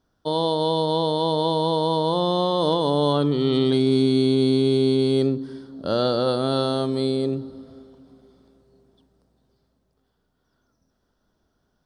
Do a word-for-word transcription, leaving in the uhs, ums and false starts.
الضالين آمين.